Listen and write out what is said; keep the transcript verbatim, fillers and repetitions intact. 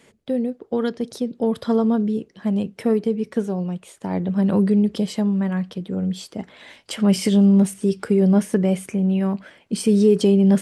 Dönüp oradaki ortalama bir hani köyde bir kız olmak isterdim. Hani o günlük yaşamı merak ediyorum işte. Çamaşırını nasıl yıkıyor, nasıl besleniyor, işte yiyeceğini nasıl